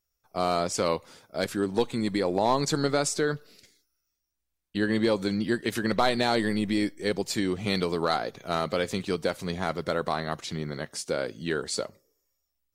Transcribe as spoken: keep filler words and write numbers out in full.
Uh, so uh, if you're looking to be a long-term investor, you're going to be able to, you're, if you're going to buy it now, you're going to be able to handle the ride. Uh, but I think you'll definitely have a better buying opportunity in the next uh, year or so.